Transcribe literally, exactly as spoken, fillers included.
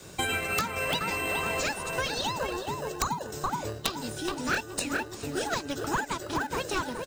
Just for you. Oh, oh. And if you'd like to, you and the grown-up can print out a